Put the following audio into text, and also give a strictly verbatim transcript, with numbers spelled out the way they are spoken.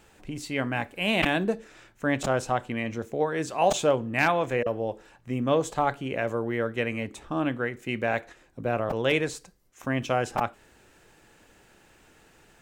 P C or Mac, and Franchise Hockey Manager four is also now available. The most hockey ever. We are getting a ton of great feedback about our latest Franchise Hockey.